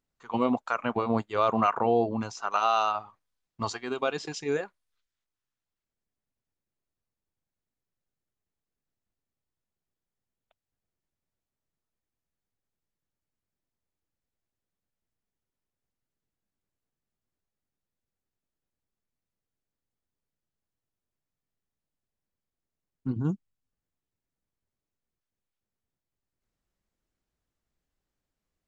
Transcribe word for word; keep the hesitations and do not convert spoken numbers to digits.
que comemos carne podemos llevar un arroz, una ensalada. No sé qué te parece esa idea. Ujú.